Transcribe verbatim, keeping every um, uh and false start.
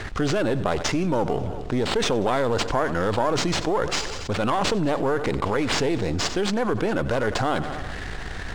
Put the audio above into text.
Presented by T-Mobile, the official wireless partner of Odyssey Sports. With an awesome network and great savings, there's never been a better time.